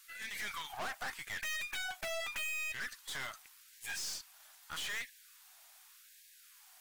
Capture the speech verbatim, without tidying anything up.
And you can go right back again. Good? To this. I'll show you.